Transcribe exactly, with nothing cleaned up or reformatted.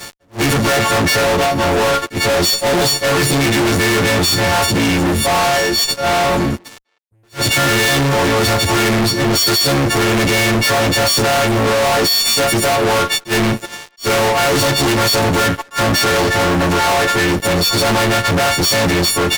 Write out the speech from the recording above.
We can break from failed on the work, because almost everything we do is video games and have to be revised. Um, to turn it in, or you always have to put it in, in the system, put it in the game, try and test it out, and you realize stuff does not work. And so I always like to leave myself a break from trail to kind of remember how I created things, because I might not come back to Sandians for